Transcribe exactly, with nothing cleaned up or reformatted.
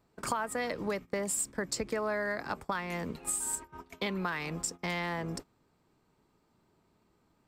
closet with this particular appliance in mind, and